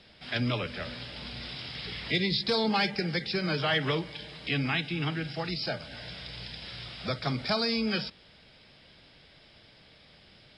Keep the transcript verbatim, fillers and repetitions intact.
and military. It is still my conviction, as I wrote in nineteen forty-seven, the compelling